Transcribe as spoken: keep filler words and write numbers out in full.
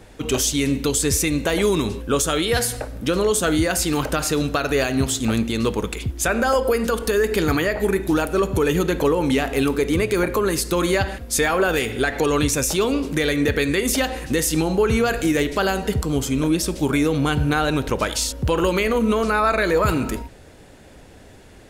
ochocientos sesenta y uno. ¿Lo sabías? Yo no lo sabía sino hasta hace un par de años y no entiendo por qué. ¿Se han dado cuenta ustedes que en la malla curricular de los colegios de Colombia, en lo que tiene que ver con la historia, se habla de la colonización, de la independencia, de Simón Bolívar y de ahí para adelante es como si no hubiese ocurrido más nada en nuestro país? Por lo menos no nada relevante.